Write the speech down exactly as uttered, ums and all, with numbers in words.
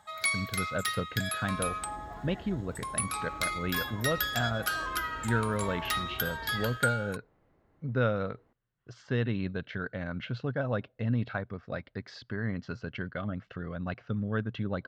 into this episode can kind of make you look at things differently. Look at your relationships. Look at the city that you're in. Just look at like any type of like experiences that you're going through, and like the more that you like